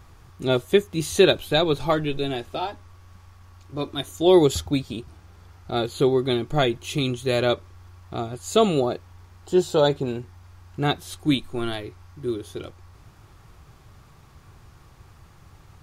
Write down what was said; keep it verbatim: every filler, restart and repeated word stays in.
Uh, fifty sit-ups. That was harder than I thought, but my floor was squeaky. Uh, so we're going to probably change that up uh, somewhat, just so I can not squeak when I do a sit-up.